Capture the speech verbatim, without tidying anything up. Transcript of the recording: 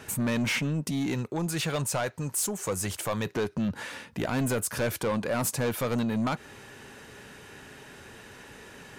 Menschen, die in unsicheren Zeiten Zuversicht vermittelten. Die Einsatzkräfte und Ersthelferinnen in Magdeburg